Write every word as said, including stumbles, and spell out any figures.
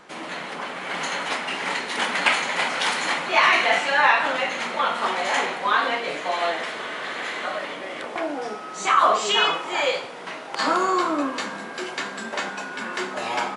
小狮子。哦。